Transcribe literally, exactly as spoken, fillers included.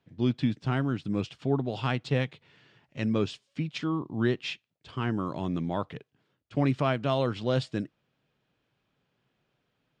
Bluetooth timer is the most affordable, high-tech, and most feature-rich timer on the market. twenty-five dollars less than